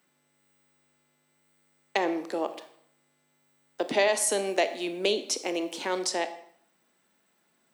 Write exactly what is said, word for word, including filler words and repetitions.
am God. The person that you meet and encounter